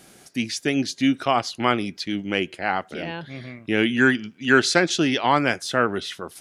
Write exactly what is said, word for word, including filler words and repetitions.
these things do cost money to make happen. Yeah. Mm-hmm. You know, you're you're essentially on that service for